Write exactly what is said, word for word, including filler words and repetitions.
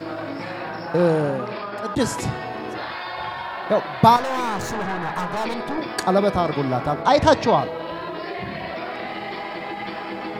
ቅድስት ያው ባሏ ስለሆነ አጋንንቱ ቀለበት አድርጎላታል። አይታችኋል።